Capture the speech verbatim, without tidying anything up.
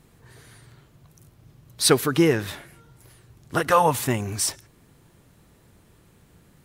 So forgive. Let go of things.